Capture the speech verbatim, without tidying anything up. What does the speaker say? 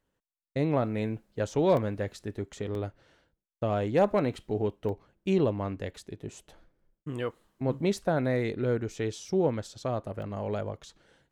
englannin ja suomen tekstityksillä tai japaniksi puhuttu ilman tekstitystä. Joo. Mutta mistään ei löydy siis Suomessa saatavana olevaksi